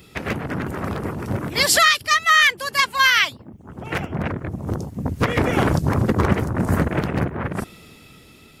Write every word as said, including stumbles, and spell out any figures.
Лежать команду давай!